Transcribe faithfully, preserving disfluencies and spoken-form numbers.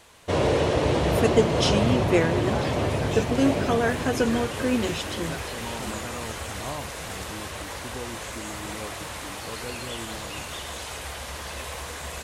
For the G variant, the blue color has a more greenish tint.